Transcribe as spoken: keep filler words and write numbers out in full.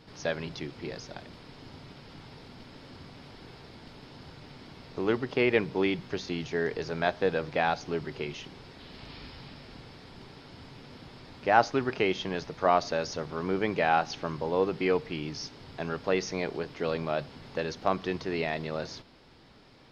seventy-two P S I. The lubricate and bleed procedure is a method of gas lubrication. Gas lubrication is the process of removing gas from below the B O Ps and replacing it with drilling mud that is pumped into the annulus